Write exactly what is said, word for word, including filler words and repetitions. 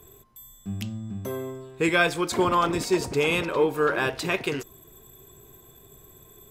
Hey guys, what's going on? This is Dan over at Tekken.